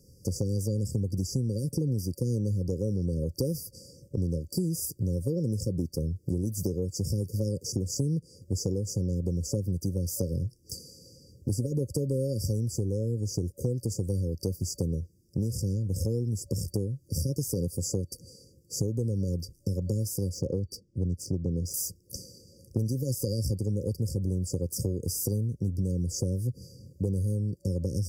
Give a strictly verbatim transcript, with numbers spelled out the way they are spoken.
את השעה הזו אנחנו מקדישים רק למוזיקאים מהדרום ומהעוטף, ומנרקיס נעבור למיכה ביטון, יליד שדרות שחי כבר שלושים ושלוש שנה במושב נתיב העשרה. בשבעה באוקטובר החיים שלו ושל כל תושבי העוטף השתנו. מיכה וכל משפחתו, אחת עשרה נפשות, שהו בממד ארבע עשרה שעות וניצלו בנס. לנתיב העשרה חדרו מאות מחבלים שרצחו עשרים מבני המושב, ביניהם ארבעה